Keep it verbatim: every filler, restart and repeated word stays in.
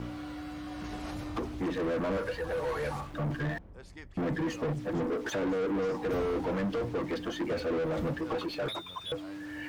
Y se ve mal el presidente del gobierno, entonces muy triste. O sea, lo, lo, te lo comento porque esto sí que ha salido en las noticias y se ha